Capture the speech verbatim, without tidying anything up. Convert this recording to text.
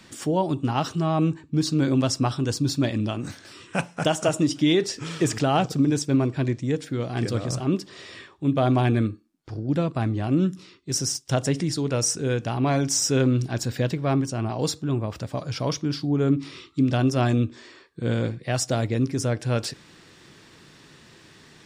Vor- und Nachnamen müssen wir irgendwas machen, das müssen wir ändern. Dass das nicht geht, ist klar, zumindest wenn man kandidiert für ein genau. solches Amt. Und bei meinem Bruder, beim Jan, ist es tatsächlich so, dass äh, damals, ähm, als er fertig war mit seiner Ausbildung, war auf der Fa- Schauspielschule, ihm dann sein äh, erster Agent gesagt hat,